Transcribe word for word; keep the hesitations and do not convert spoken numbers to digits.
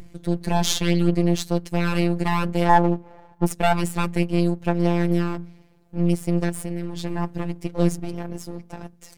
Tu troše, ljudi nešto otvaraju, grade, ali bez prave strategije upravljanja mislim da se ne može napraviti ozbiljan rezultat.